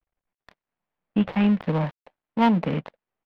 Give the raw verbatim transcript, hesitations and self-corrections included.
He came to us, landed,